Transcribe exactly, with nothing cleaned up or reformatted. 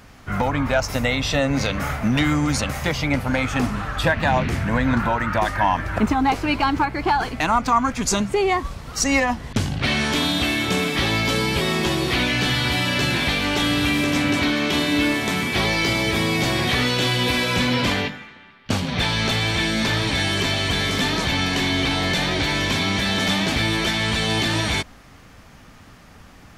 Boating destinations and news and fishing information, check out new england boating dot com. Until next week, I'm Parker Kelly. And I'm Tom Richardson. See ya. See ya.